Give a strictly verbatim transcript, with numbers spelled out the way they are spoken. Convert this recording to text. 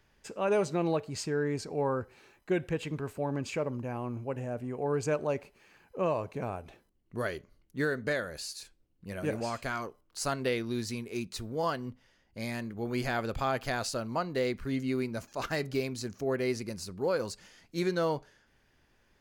uh, that was an unlucky series, or good pitching performance, shut them down, what have you? Or is that like, oh, God. Right. You're embarrassed. You know, yes. You walk out Sunday losing eight to one, and when we have the podcast on Monday previewing the five games in four days against the Royals, even though